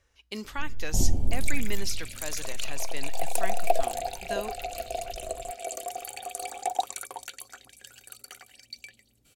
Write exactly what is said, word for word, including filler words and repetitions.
In practice, every minister-president has been a francophone, though